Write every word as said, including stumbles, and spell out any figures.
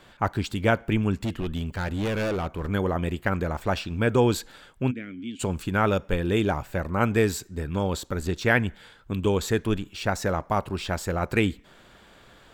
A câștigat primul titlu din carieră la turneul american de la Flushing Meadows, unde a învins-o în finală pe Leylah Fernandez, de nouăsprezece ani, în două seturi, șase la patru, șase la trei.